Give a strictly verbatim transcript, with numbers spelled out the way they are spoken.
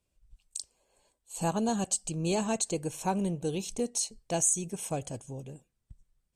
Ferner hat die Mehrheit der Gefangenen berichtet, dass sie gefoltert wurde.